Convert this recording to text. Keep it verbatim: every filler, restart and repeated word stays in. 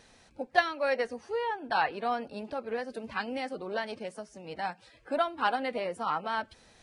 복당한 거에 대해서 후회한다 이런 인터뷰를 해서 좀 당내에서 논란이 됐었습니다. 그런 발언에 대해서 아마